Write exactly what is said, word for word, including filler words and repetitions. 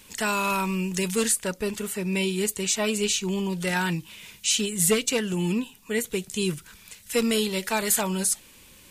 de vârstă pentru femei este șaizeci și unu de ani și zece luni, respectiv femeile care s-au născut